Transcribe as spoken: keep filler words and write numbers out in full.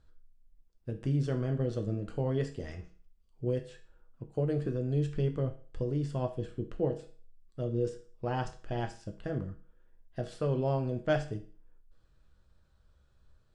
that these are members of the notorious gang, which, according to the newspaper police office reports of this last past September, have so long infested